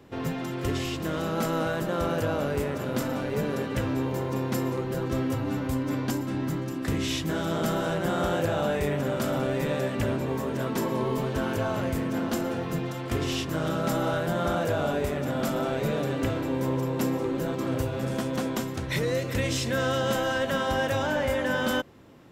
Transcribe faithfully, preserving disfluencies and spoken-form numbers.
कृष्णा नारायणाय नमो नमः कृष्णा नारायणाय नमो नमो नारायणाय कृष्णा नारायणाय नमो नमः हे कृष्णा